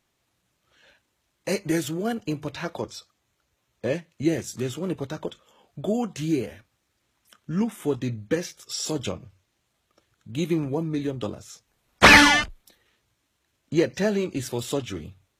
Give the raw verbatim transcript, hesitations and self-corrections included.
Eh, there's one in Port Harcourt. Eh? Yes, there's one in Port Harcourt. Go there. Look for the best surgeon. Give him one million dollars. Yeah, tell him it's for surgery.